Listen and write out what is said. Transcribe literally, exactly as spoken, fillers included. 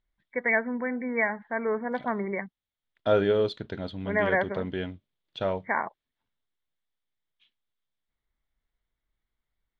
Que tengas un buen día. Saludos a la familia. Adiós, que tengas un buen Un día tú abrazo. también. Chao. Chao.